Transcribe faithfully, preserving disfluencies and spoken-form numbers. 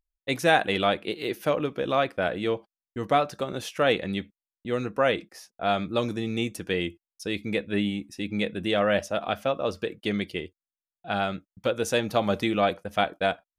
Exactly, like, it it felt a little bit like that. You're you're about to go on the straight and you you're on the brakes, um, longer than you need to be, so you can get the so you can get the D R S. I I felt that was a bit gimmicky, um, but at the same time, I do like the fact that